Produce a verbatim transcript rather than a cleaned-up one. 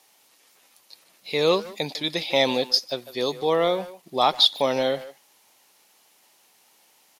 Hill and through the hamlets of Villborough, Locks Corner,